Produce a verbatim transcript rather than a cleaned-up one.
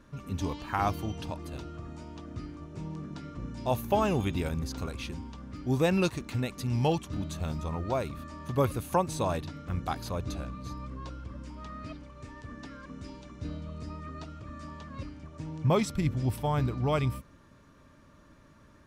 into a powerful top ten. Our final video in this collection will then look at connecting multiple turns on a wave for both the front side and backside turns. Most people will find that riding